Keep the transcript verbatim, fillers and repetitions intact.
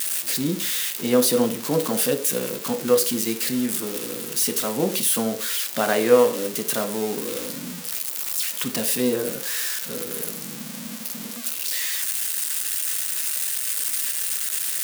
Et on s'est rendu compte qu'en fait, quand, lorsqu'ils écrivent euh, ces travaux, qui sont par ailleurs euh, des travaux euh, tout à fait euh, euh,